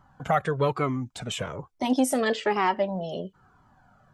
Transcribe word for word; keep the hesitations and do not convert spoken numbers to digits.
Proctor, welcome to the show. Thank you so much for having me.